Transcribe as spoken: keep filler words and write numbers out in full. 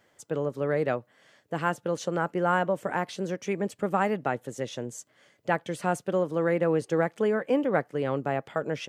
Hospital of Laredo. The hospital shall not be liable for actions or treatments provided by physicians. Doctors Hospital of Laredo is directly or indirectly owned by a partnership